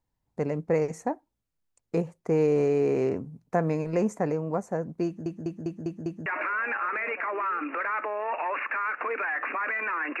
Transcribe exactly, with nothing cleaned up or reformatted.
de la empresa. Este, también le instalé un WhatsApp. Big, big, big, big, big, big. Japan, America One, Bravo, Oscar, Quebec, five and nine.